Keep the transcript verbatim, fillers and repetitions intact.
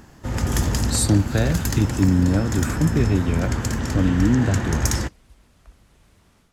Son père était mineur de fonds-perreyeur dans les mines d'ardoise.